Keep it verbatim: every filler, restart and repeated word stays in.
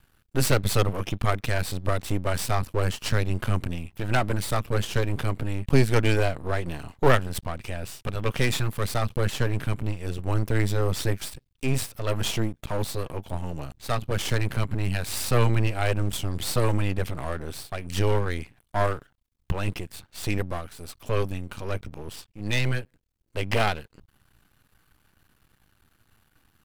This episode of Okie Podcast is brought to you by Southwest Trading Company. If you've not been to Southwest Trading Company, please go do that right now, or after this podcast. But the location for Southwest Trading Company is one three zero six East eleventh Street, Tulsa, Oklahoma. Southwest Trading Company has so many items from so many different artists, like jewelry, art, blankets, cedar boxes, clothing, collectibles. You name it, they got it.